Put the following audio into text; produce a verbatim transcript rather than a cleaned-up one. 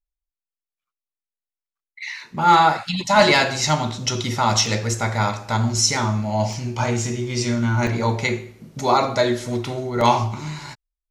Ma in Italia, diciamo, giochi facile questa carta, non siamo un paese di visionari o che guarda il futuro.